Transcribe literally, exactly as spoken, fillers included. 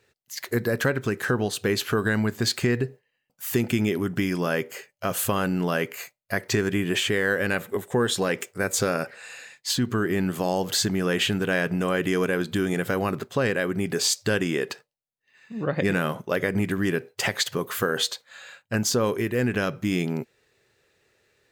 I tried to play Kerbal Space Program with this kid, thinking it would be like a fun like activity to share. And I've, of course, like that's a super involved simulation that I had no idea what I was doing. And if I wanted to play it, I would need to study it. Right. You know, like I'd need to read a textbook first. And so it ended up being